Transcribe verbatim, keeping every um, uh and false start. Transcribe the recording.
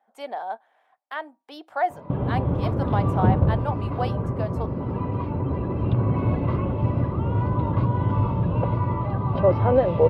dinner and be present and give them my time and not be waiting to go and talk. 저 사는 뭐